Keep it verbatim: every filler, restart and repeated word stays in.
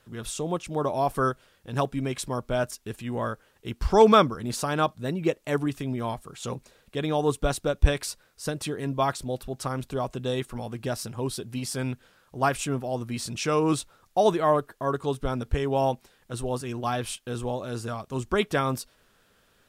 We have so much more to offer and help you make smart bets. If you are a pro member and you sign up, then you get everything we offer. So getting all those best bet picks sent to your inbox multiple times throughout the day from all the guests and hosts at VSiN, a live stream of all the VSiN shows, all the articles behind the paywall, as well as a live, as well as uh, those breakdowns